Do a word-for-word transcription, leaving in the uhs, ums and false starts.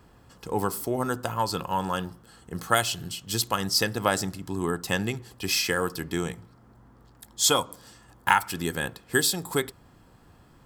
to over four hundred thousand online impressions just by incentivizing people who are attending to share what they're doing. So, after the event, here's some quick